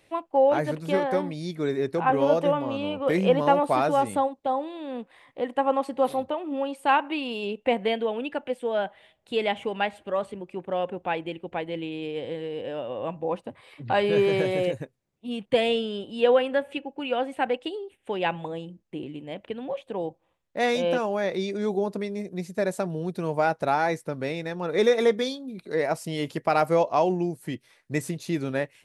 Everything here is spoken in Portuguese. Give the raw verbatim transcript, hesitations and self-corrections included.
uma coisa Ajuda o que seu teu é, amigo, ele é teu ajuda teu brother, mano. amigo. Teu Ele tá irmão, numa quase. situação tão, ele tava numa situação tão ruim, sabe? Perdendo a única pessoa que ele achou mais próximo que o próprio pai dele, que o pai dele é é uma bosta. Aí e tem, e eu ainda fico curiosa em saber quem foi a mãe dele, né? Porque não mostrou. É, É, então, é, e, e o Gon também nem, nem se interessa muito, não vai atrás também, né, mano? Ele, ele é bem, é, assim, equiparável ao, ao Luffy, nesse sentido, né?